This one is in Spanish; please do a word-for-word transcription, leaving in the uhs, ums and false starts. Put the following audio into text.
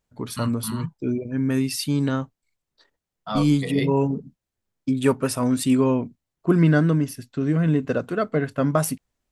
cursando sus Ujú. estudios en medicina Ah, ok. y yo, y yo pues aún sigo culminando mis estudios en literatura, pero están básicos.